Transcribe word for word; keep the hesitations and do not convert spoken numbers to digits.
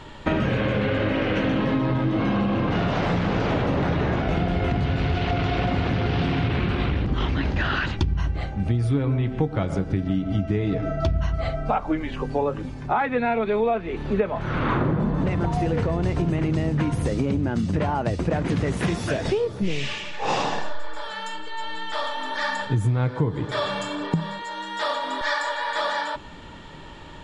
Vizuelni pokazatelji ideje. Tako i mi smo polazili. Ajde narode, ulazi, idemo. Nemam silikone i meni ne vise. Ja imam prave, pravcate sise. Pitni. Znakovi.